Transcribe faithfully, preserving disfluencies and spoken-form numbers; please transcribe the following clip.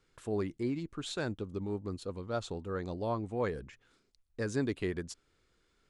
fully eighty percent of the movements of a vessel during a long voyage, as indicated